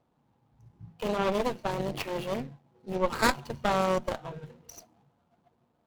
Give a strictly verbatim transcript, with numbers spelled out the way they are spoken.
In order to find the treasure, you will have to follow the omens.